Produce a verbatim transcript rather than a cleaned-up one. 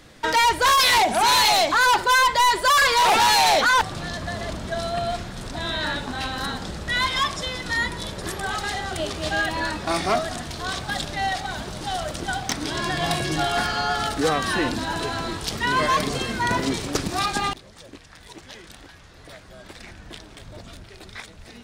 You have seen.